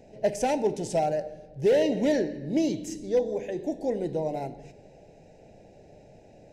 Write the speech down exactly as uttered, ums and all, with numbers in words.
example tusaale they will meet iyagu waxay ku kulmi doonaan